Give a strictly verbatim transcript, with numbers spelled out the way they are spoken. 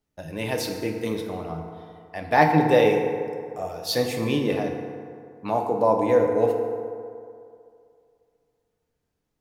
and they had some big things going on. And back in the day, uh, Century Media had Marco Barbieri off